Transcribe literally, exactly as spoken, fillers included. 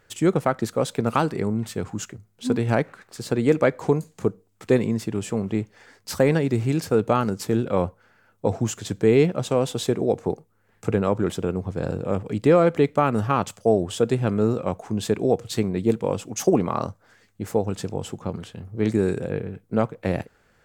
styrker faktisk også generelt evnen til at huske. Så det, har ikke, så det hjælper ikke kun på, på den ene situation. Det træner i det hele taget barnet til at, at huske tilbage, og så også at sætte ord på, på den oplevelse, der nu har været. Og i det øjeblik, barnet har et sprog, så det her med at kunne sætte ord på tingene, hjælper os utrolig meget i forhold til vores hukommelse, hvilket øh, nok er